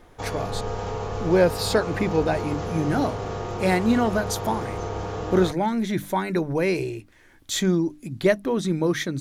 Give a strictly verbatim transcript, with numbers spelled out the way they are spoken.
trust with certain people that you, you know. And, you know, that's fine. But as long as you find a way to get those emotions